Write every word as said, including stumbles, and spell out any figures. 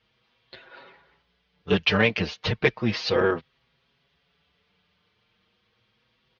The drink is typically served